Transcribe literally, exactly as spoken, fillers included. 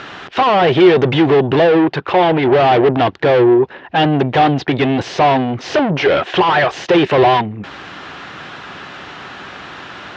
For I hear the bugle blow to call me where I would not go, and the guns begin the song, "Soldier, fly or stay for long."